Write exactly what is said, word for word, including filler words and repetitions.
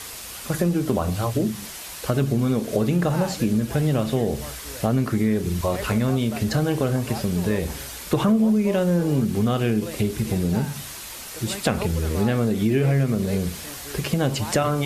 학생들도 많이 하고 다들 보면은 어딘가 하나씩 있는 편이라서 나는 그게 뭔가 당연히 괜찮을 거라 생각했었는데 또 한국이라는 문화를 대입해 보면은 쉽지 않겠네요. 왜냐면은 일을 하려면은 특히나 직장